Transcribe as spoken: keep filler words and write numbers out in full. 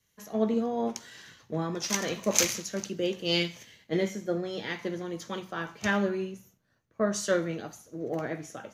Aldi haul. Well, I'm gonna try to incorporate some turkey bacon, and this is the lean active. It's only twenty-five calories per serving of or every slice.